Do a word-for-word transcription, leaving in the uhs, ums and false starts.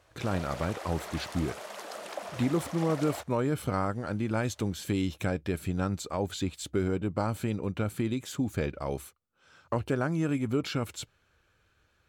Kleinarbeit aufgespürt. Die Luftnummer wirft neue Fragen an die Leistungsfähigkeit der Finanzaufsichtsbehörde BaFin unter Felix Hufeld auf. Auch der langjährige Wirtschafts-